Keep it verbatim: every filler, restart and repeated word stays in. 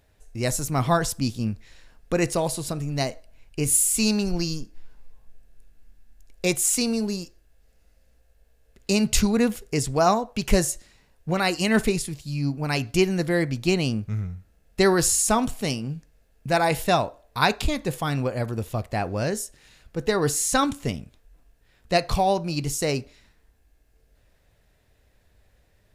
Yes, it's my heart speaking, but it's also something that is seemingly, it's seemingly intuitive as well, because when I interfaced with you, when I did in the very beginning, mm-hmm. there was something that I felt. I can't define whatever the fuck that was, but there was something that called me to say,